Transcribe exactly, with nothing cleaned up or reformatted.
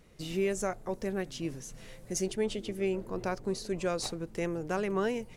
Energias alternativas. Recentemente eu tive em contato com estudiosos sobre o tema da Alemanha